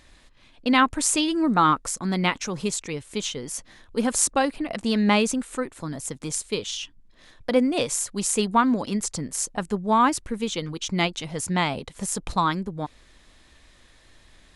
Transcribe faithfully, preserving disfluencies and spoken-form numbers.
In our preceding remarks on the natural history of fishes, we have spoken of the amazing fruitfulness of this fish. But in this, we see one more instance of the wise provision which nature has made for supplying the want.